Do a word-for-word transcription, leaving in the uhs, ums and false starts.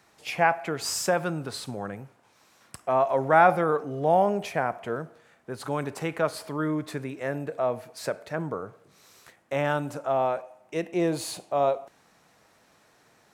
chapter seven this morning, uh, a rather long chapter that's going to take us through to the end of September. And uh, it is uh,